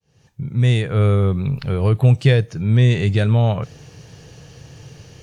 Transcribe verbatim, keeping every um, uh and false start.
mais euh, Reconquête, mais également